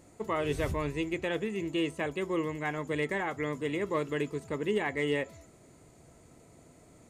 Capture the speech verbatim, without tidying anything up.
Power star Pawan Singh की तरफ से जिनके इस साल के बोलबम गानों को लेकर आप लोगों के लिए बहुत बड़ी खुशखबरी आ गई है।